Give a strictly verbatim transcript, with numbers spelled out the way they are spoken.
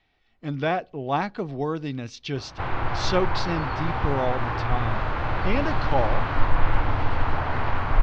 And that lack of worthiness just soaks in deeper all the time. And a call.